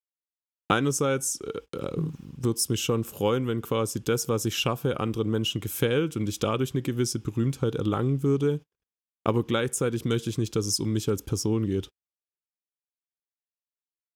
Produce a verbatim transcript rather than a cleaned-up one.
einerseits äh, würde es mich schon freuen, wenn quasi das, was ich schaffe, anderen Menschen gefällt und ich dadurch eine gewisse Berühmtheit erlangen würde. Aber gleichzeitig möchte ich nicht, dass es um mich als Person geht.